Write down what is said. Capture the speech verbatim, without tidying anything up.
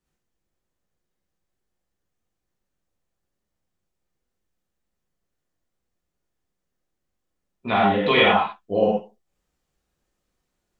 那也对啊，我